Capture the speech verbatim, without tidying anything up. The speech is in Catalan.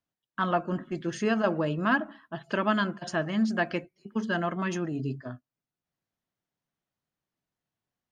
En la Constitució de Weimar es troben antecedents d'aquest tipus de norma jurídica.